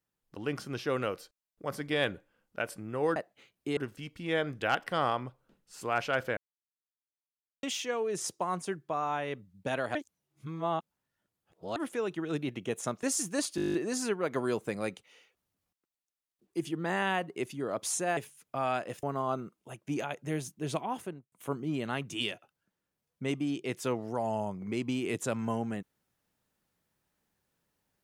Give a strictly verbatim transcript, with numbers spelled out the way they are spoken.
The link's in the show notes. Once again, that's nordvpn.com slash iFan. This show is sponsored by BetterHelp. Well, I ever feel like you really need to get something. This is this this is a, like a real thing. Like, if you're mad, if you're upset, if uh, if going on, like the uh, there's there's often for me an idea. Maybe it's a wrong. Maybe it's a moment.